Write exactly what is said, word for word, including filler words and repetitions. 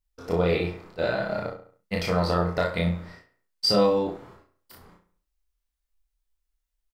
the way the internals are with ducking. So